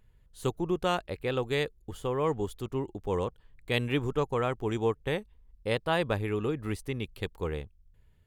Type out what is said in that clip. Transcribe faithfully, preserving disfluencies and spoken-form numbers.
চকু দুটা একেলগে ওচৰৰ বস্তুটোৰ ওপৰত কেন্দ্ৰীভূত কৰাৰ পৰিৱৰ্তে এটাই বাহিৰলৈ দৃষ্টি নিক্ষেপ কৰে।